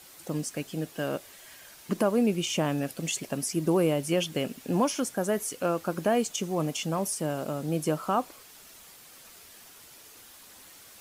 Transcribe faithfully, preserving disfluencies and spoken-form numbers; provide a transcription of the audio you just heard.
там, с какими-то бытовыми вещами, в том числе там, с едой и одеждой. Можешь рассказать, когда и с чего начинался Медиахаб?